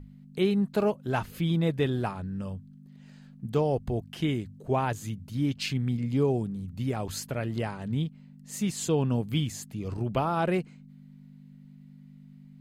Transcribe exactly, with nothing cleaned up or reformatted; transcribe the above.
entro la fine dell'anno, dopo che quasi dieci milioni di australiani si sono visti rubare